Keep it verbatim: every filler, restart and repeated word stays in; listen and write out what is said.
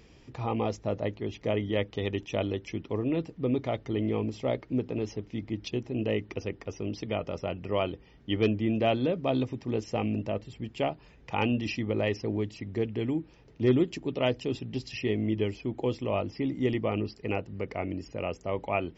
ከሐማስ ታጣቂዎች ጋር እያካሄደች ያለችው ጦርነት በመካከለኛው ምስራቅ መጠነ ሰፊ ግጭት እንዳይቀሰቀስም ስጋት አሳድረዋል። ይህ በእንዲህ እንዳለ ባለፉት ሁለት ሳምንታት ውስጥ ብቻ ከአንድ ሺህ በላይ ሰዎች ሲገደሉ ሌሎች ቁጥራቸው ስድስት ሺህ የሚደርሱ ቆስለዋል ሲል የሊባኖስ ጤና ጥበቃ ሚኒስቴር አስታውቋል።